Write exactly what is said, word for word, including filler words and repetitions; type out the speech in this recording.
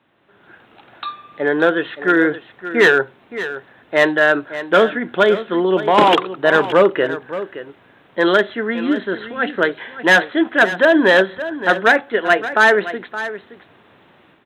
and another screw, and another screw here, here, and, um, and those um, replace those the little replace balls the little that, are broken, that are broken, unless you reuse unless the swash plate. Now, since I've done this, I've racked it like five or six